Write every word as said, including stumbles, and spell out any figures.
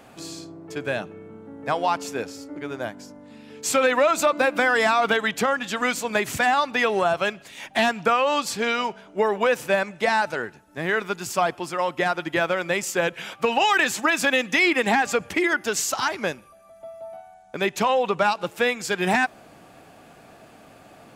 to them. Now watch this. Look at the next. So they rose up that very hour. They returned to Jerusalem. They found the eleven and those who were with them gathered. Now here are the disciples. They're all gathered together, and they said, "The Lord is risen indeed and has appeared to Simon." And they told about the things that had happened.